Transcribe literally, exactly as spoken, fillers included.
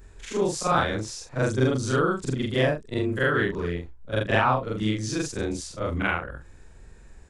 Actual science has been observed to beget invariably a doubt of the existence of matter.